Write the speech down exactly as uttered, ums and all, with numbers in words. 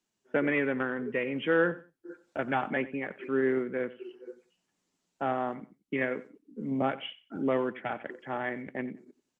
So many of them are in danger of not making it through this, um, you know, much lower traffic time and